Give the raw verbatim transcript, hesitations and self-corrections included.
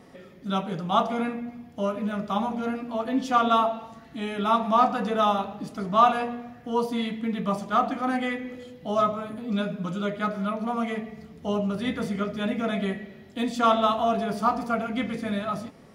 जनाब एतमाद करें और इन्हें तामल करें और इंशाअल्लाह लॉन्ग मार्च का जरा इस्तकबाल है वो असी पिंडी बस स्टॉप से करेंगे और इन्हें मौजूदा क्यात बनावेंगे और मजीद असी गलतियाँ नहीं करेंगे इंशाअल्लाह। और जो साथी साढ़े अगे पिछे ने